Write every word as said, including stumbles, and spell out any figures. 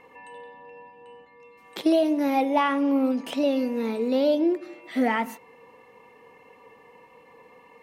Klingelang, klingeling, hört